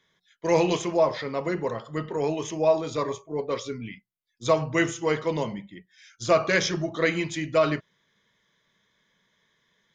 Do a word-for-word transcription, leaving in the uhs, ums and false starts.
Проголосувавши на виборах, ви проголосували за розпродаж землі, за вбивство економіки, за те, щоб українці й далі